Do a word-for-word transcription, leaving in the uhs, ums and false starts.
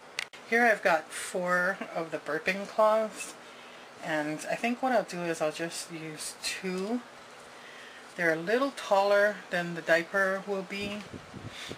Here I've got four of the burping cloths, and I think what I'll do is I'll just use two. They're a little taller than the diaper will be,